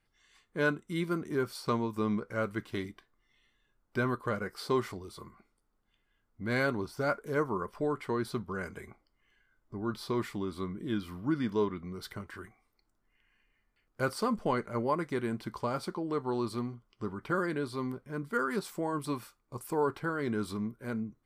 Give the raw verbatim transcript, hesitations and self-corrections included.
And even if some of them advocate democratic socialism, man, was that ever a poor choice of branding. The word socialism is really loaded in this country. At some point, I want to get into classical liberalism, libertarianism, and various forms of authoritarianism and